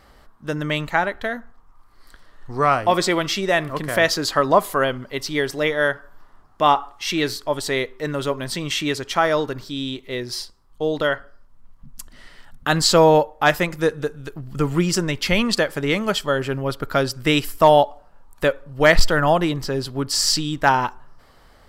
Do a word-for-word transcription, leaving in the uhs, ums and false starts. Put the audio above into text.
than the main character. Right. Obviously, when she then okay. confesses her love for him, it's years later, but she is obviously in those opening scenes, she is a child and he is older. And so I think that the, the, the reason they changed it for the English version was because they thought that Western audiences would see that